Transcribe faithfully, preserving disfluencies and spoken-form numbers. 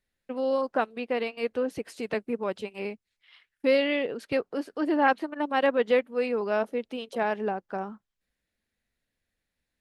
वो कम भी करेंगे तो सिक्सटी तक भी पहुंचेंगे। फिर उसके उस उस हिसाब से मतलब हमारा बजट वही होगा फिर तीन चार लाख का।